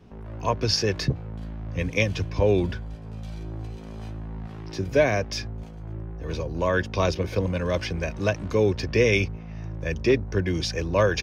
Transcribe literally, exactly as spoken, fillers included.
opposite and antipode to that, there was a large plasma filament eruption that let go today that did produce a large